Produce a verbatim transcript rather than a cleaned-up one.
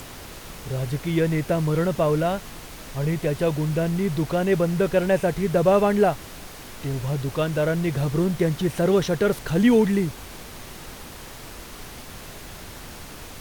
राजकीय नेता मरण पावला आणि त्याच्या गुंडांनी दुकाने बंद करण्यासाठी दबाव आणला तेव्हा दुकानदारांनी घाबरून त्यांची सर्व शटर्स खाली ओढली.